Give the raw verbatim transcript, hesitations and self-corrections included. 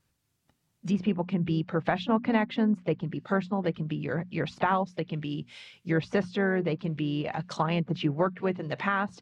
These people can be professional connections. They can be personal. They can be your, your spouse. They can be your sister. They can be a client that you worked with in the past.